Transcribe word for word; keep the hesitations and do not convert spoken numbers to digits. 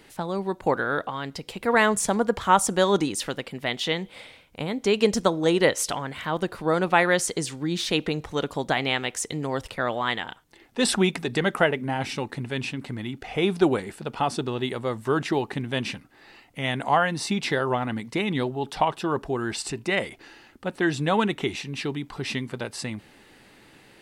fellow reporter on to kick around some of the possibilities for the convention and dig into the latest on how the coronavirus is reshaping political dynamics in North Carolina. This week, the Democratic National Convention Committee paved the way for the possibility of a virtual convention. And R N C Chair Ronna McDaniel will talk to reporters today, but there's no indication she'll be pushing for that same.